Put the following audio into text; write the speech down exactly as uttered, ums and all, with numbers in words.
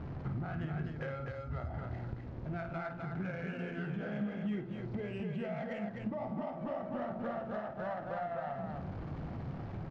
My name is Elspeth, and I'd like to play a little game with you, you pretty dragon.